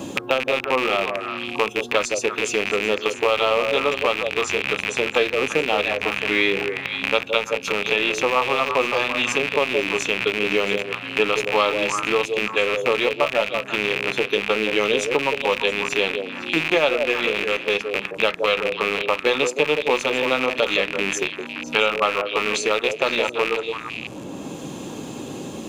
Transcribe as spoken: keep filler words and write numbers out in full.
dotando el poblado, con sus casi setecientos metros cuadrados, de los cuales trescientos sesenta y dos en área construida. La transacción se hizo bajo la forma de leasing por mil doscientos millones, de los cuales los Quintero Osorio pagaron quinientos setenta millones como cuota inicial y quedaron debiendo el resto, de acuerdo con los papeles que reposan en la notaría quince, pero el valor comercial estaría por los